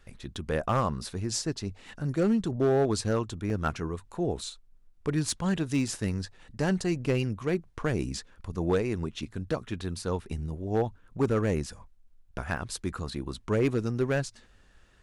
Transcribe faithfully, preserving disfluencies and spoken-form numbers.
to bear arms for his city, and going to war was held to be a matter of course. But in spite of these things, Dante gained great praise for the way in which he conducted himself in the war with Arezzo, perhaps because he was braver than the rest,